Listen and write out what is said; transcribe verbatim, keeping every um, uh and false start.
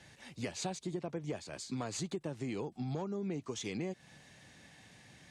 Για σας και για τα παιδιά σας. Μαζί και τα δύο μόνο με είκοσι εννέα